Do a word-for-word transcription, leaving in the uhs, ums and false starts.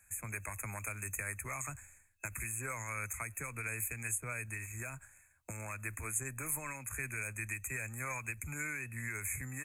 départementale des territoires. Plusieurs tracteurs de la F N S E A et des J A ont déposé devant l'entrée de la D D T à Niort des pneus et du fumier.